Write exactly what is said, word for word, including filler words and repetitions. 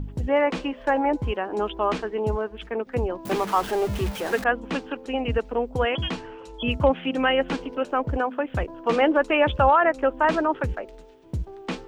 dizer é que isso é mentira. Não estou a fazer nenhuma busca no canil. É uma falsa notícia. Por acaso fui surpreendida por um colega e confirmei essa situação que não foi feito. Pelo menos até esta hora que eu saiba não foi feito.